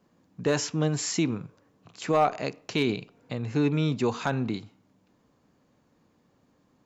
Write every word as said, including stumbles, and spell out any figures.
Desmond Sim, Chua Ek Kay and Hilmi Johandi.